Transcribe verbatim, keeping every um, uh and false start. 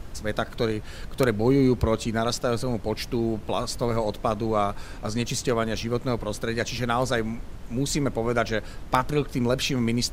sveta, ktoré, ktoré bojujú proti narastajúcemu počtu plastového odpadu a, a znečisťovania životného prostredia. Čiže naozaj musíme povedať, že patril k tým lepším ministrom